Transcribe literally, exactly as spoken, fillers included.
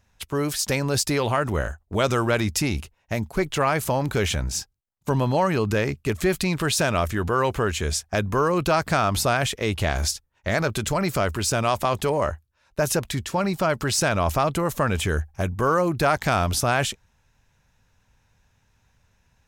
proof stainless steel hardware, weather-ready teak, and quick-dry foam cushions. For Memorial Day, get fifteen percent off your Burrow purchase at burrow.com slash ACAST and up to twenty-five percent off outdoor. That's up to twenty-five percent off outdoor furniture at burrow.com slash